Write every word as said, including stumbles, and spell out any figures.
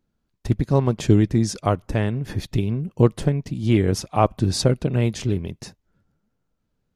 Typical maturities are ten, fifteen, or twenty years up to a certain age limit.